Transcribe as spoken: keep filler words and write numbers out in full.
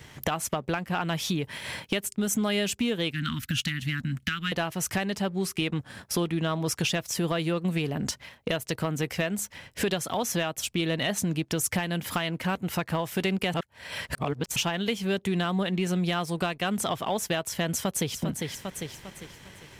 Das war blanke Anarchie. Jetzt müssen neue Spielregeln aufgestellt werden. Dabei darf es keine Tabus geben, so Dynamos Geschäftsführer Jürgen Wieland. Erste Konsequenz: Für das Auswärtsspiel in Essen gibt es keinen freien Kartenverkauf für den Gäste. Wahrscheinlich wird Dynamo in diesem Jahr sogar ganz auf Auswärtsfans verzichten. Verzicht, Verzicht, Verzicht, Verzicht.